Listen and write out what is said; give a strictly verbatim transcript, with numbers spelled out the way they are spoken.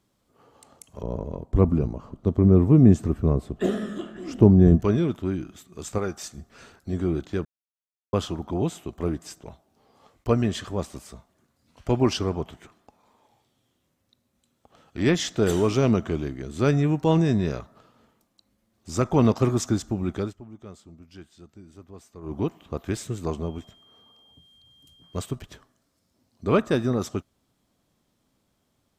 проблемах. Например, вы, министр финансов, что мне импонирует, вы стараетесь не, не говорить. Я, ваше руководство, правительство, поменьше хвастаться, побольше работать. Я считаю, уважаемые коллеги, за невыполнение закона Кыргызской республики о республиканском бюджете за двадцать второй год ответственность должна быть наступить. Давайте один раз хоть